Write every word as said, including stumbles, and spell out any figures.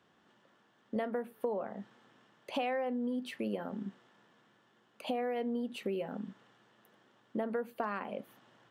Number four, parametrium, parametrium. Number five,